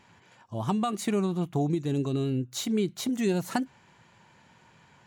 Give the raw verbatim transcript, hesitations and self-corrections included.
어, 한방 치료로도 도움이 되는 거는 침이 침 중에서 산